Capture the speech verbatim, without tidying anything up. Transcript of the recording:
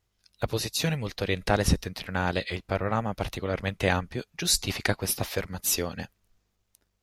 La posizione molto orientale settentrionale e il panorama particolarmente ampio giustifica questa affermazione.